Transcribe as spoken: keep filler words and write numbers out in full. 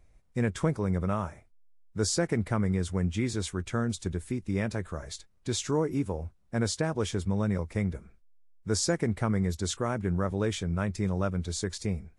In a twinkling of an eye. The second coming is when Jesus returns to defeat the Antichrist, destroy evil, and establish his millennial kingdom. The second coming is described in Revelation nineteen eleven to sixteen.